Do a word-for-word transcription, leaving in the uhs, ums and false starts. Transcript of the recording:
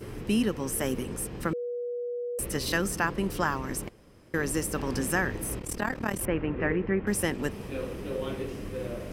Beatable savings, from to show-stopping flowers, irresistible desserts. Start by saving thirty-three percent with... No, no one is, uh...